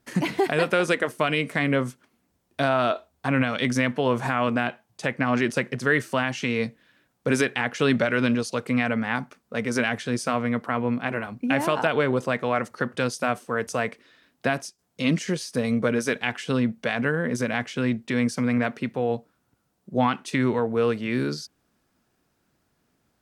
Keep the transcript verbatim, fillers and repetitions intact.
I thought that was like a funny kind of, uh, I don't know, example of how that technology, it's like, it's very flashy, but is it actually better than just looking at a map? Like, is it actually solving a problem? I don't know. Yeah. I felt that way with like a lot of crypto stuff where it's like, that's interesting, but is it actually better? Is it actually doing something that people want to or will use?